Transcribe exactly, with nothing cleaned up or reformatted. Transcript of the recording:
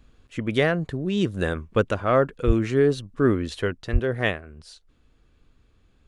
She began to weave them, but the hard osiers bruised her tender hands.